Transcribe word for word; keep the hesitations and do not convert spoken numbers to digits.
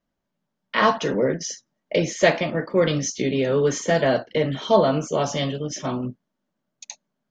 Afterwards, a second recording studio was set up in Hullum's Los Angeles home.